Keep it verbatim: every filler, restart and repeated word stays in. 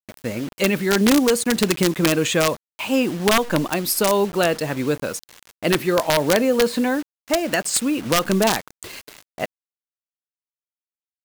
thing. And if you're a new listener to the Kim Komando Show, hey, welcome. I'm so glad to have you with us. And if you're already a listener, hey, that's sweet. Welcome back.